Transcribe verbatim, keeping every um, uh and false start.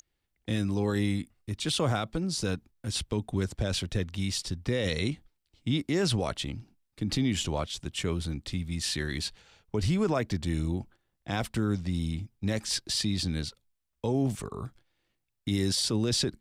And Lori, it just so happens that I spoke with Pastor Ted Giese today. He is watching, continues to watch the Chosen T V series. What he would like to do after the next season is over is solicit